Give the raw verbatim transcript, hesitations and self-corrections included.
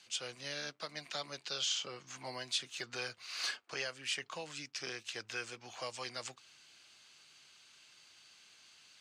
Nie pamiętamy też w momencie, kiedy pojawił się COVID, kiedy wybuchła wojna w Ukrainie.